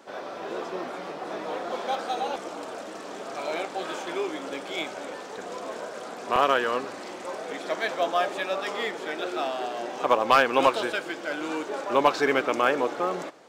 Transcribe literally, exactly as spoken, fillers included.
כל כך חלש. הרעיון פה זה שילוב עם דגים. מה הרעיון? להשתמש במים של הדגים, שאין לך... אבל המים לא מחזירים את המים עוד פעם?